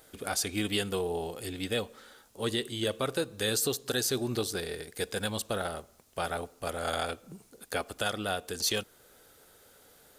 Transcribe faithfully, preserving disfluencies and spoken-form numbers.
a seguir viendo el video. Oye, y aparte de estos tres segundos de, que tenemos para, para, para captar la atención,